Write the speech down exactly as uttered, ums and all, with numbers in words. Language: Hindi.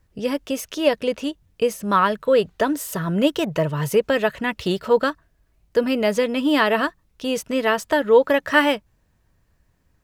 यह किसकी अक्ल थी इस माल को एकदम सामने के दरवाजे पर रखना ठीक होगा? तुम्हें नज़र नहीं आ रहा कि इसने रास्ता रोक रखा है?